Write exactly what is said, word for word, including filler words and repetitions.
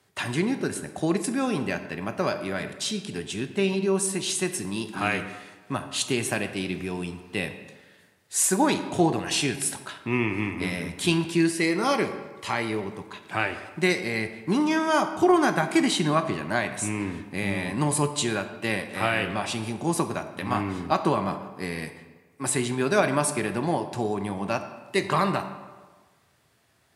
単純に言うとですね、公立病院であったりまたはいわゆる地域の重点医療施設に、はいまあ、指定されている病院ってすごい高度な手術とか、うんうんうんえー、緊急性のある対応とか、はい、で、えー、人間はコロナだけで死ぬわけじゃないです、うんえー、脳卒中だって、はいえーまあ、心筋梗塞だって、まあうん、あとは、まあえーまあ、成人病ではありますけれども糖尿だってがんだ